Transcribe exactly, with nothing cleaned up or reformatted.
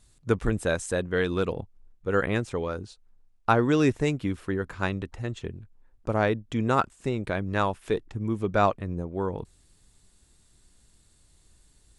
The princess said very little, but her answer was, "I really thank you for your kind attention, but I do not think I am now fit to move about in the world."